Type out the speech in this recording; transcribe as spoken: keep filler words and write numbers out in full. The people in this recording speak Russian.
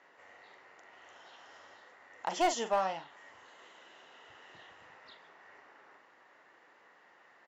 А я живая.